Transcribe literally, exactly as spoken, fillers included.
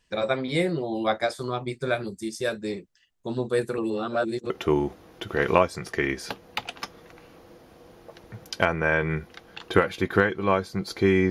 tratan bien, o acaso no has visto las noticias de cómo Petro lo da maldito? Tool to create license keys, and then to actually create the license keys